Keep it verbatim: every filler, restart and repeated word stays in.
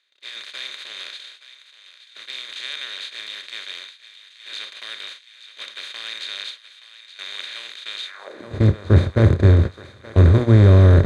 and thankfulness and being generous in your giving is a part of what defines us and what helps us keep perspective on who we are